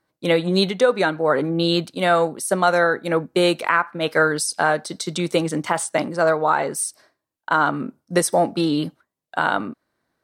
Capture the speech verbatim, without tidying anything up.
you know, you need Adobe on board and you need, you know, some other, you know, big app makers uh, to, to do things and test things. Otherwise, um, this won't be, um,